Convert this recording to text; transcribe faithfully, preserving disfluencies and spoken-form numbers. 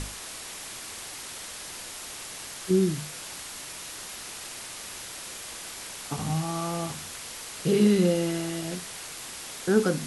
うん。ああ、へえ。なんか